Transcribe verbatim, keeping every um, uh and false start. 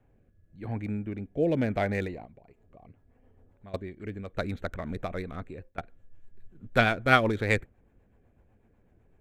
johonkin tyylin kolmeen tai neljään paikkaan. Mä otin, yritin ottaa Instagram-tarinaakin, että tää, tää oli se hetki.